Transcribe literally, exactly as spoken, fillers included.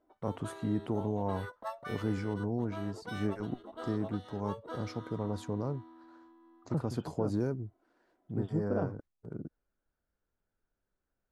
dans tout ce qui est tournois euh, régionaux. J'ai j'ai été élu pour un, un championnat national. J'étais Ah, c'est classé super. troisième, mais C'est super. euh,